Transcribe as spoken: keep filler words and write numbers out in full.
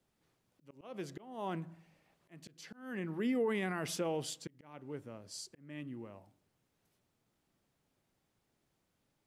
The love is gone, and to turn and reorient ourselves to God with us, Emmanuel.